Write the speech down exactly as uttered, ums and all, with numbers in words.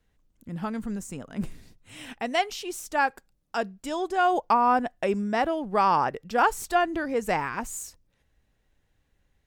and hung him from the ceiling. And then she stuck a dildo on a metal rod just under his ass